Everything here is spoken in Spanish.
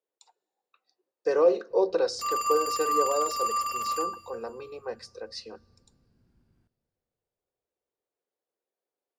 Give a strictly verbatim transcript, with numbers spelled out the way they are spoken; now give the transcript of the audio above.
Pero hay otras que pueden ser llevadas a la extinción con la mínima extracción.